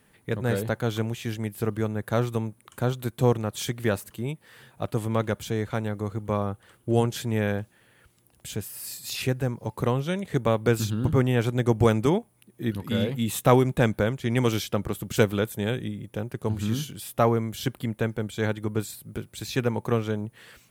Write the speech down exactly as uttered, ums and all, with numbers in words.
Jedna okay. jest taka, że musisz mieć zrobiony każdą, każdy tor na trzy gwiazdki, a to wymaga przejechania go chyba łącznie przez siedem okrążeń, chyba bez mhm. popełnienia żadnego błędu i, okay. i, i stałym tempem, czyli nie możesz się tam po prostu przewlec, nie? I, i ten, tylko mhm. musisz stałym, szybkim tempem przejechać go bez, bez, przez siedem okrążeń